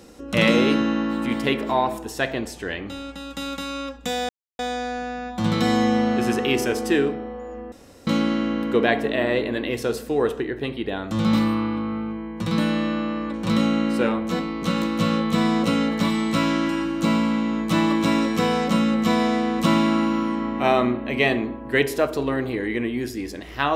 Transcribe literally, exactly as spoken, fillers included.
A, if you take off the second string, this is A sus two, go back to A, and then A sus four is put your pinky down. So, um, again, great stuff to learn here. You're going to use these, and how